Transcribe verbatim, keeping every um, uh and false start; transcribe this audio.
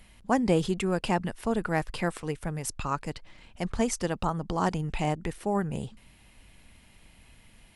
One day he drew a cabinet photograph carefully from his pocket and placed it upon the blotting pad before me.